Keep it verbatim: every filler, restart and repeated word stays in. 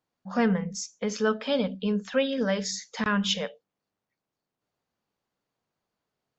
Clements is located in Three Lakes Township.